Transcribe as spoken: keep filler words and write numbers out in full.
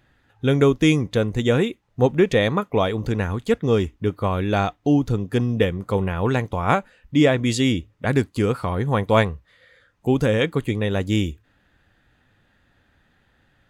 Lần đầu tiên trên thế giới, một đứa trẻ mắc loại ung thư não chết người được gọi là u thần kinh đệm cầu não lan tỏa, D I B G, đã được chữa khỏi hoàn toàn. Cụ thể, câu chuyện này là gì?